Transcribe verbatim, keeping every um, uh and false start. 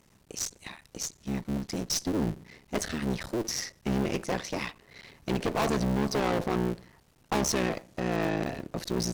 is, ja, is, ja, we moeten iets doen. Het gaat niet goed. En ik dacht, ja, en ik heb altijd een motto van, als er, uh, of tenminste